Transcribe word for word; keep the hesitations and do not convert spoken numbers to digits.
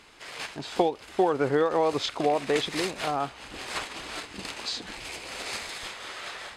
It's for for the her or the squad basically. Uh,